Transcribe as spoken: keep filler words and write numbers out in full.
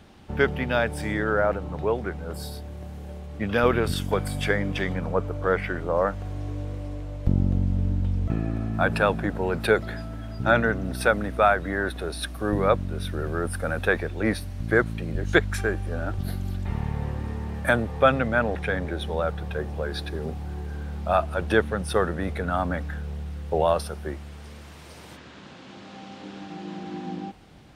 fifty nights a year out in the wilderness, you notice what's changing and what the pressures are. I tell people it took one hundred seventy-five years to screw up this river. It's going to take at least fifty to fix it, you know. And fundamental changes will have to take place too. Uh, a different sort of economic philosophy.